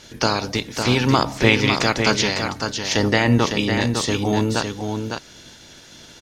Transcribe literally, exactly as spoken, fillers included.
Tardi, tardi firma per il Cartagena, scendendo in seconda. seconda